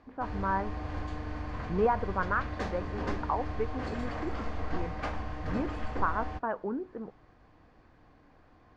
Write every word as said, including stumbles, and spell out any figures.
Einfach mal näher drüber nachzudenken und auch wirklich in die Tiefe zu gehen. Wird Spaß bei uns im